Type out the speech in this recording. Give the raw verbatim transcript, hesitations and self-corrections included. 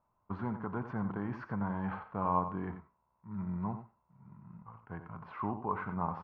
Zinu, ka decembrī izskanēja tādi, nu, teikt, tādas šūpošanās